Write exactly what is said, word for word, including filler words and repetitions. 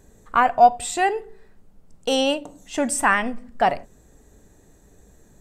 Our option A should stand correct.